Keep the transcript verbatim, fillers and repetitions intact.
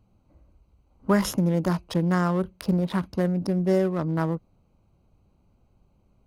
Well i ni fynd adre nawr cyn i'r rhaglen mynd yn fyw am nawr